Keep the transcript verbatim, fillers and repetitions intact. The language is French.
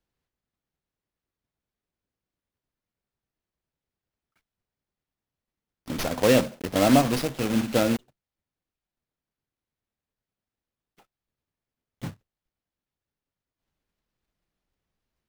Donc c'est incroyable. Et t'en as marre de ça qui reviennent toute l'année.